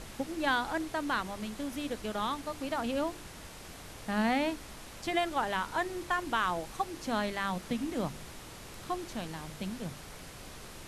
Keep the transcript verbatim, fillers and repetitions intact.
Cũng nhờ ân tam bảo mà mình tư duy được điều đó, có quý đạo hữu. Đấy, cho nên gọi là ân tam bảo không trời nào tính được. Không trời nào tính được.